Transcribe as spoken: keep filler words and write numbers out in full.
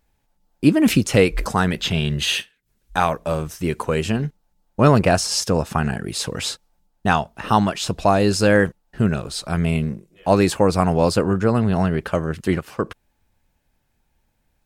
Even if you take climate change out of the equation, oil and gas is still a finite resource. Now, how much supply is there? Who knows? I mean, all these horizontal wells that we're drilling, we only recover three to four percent.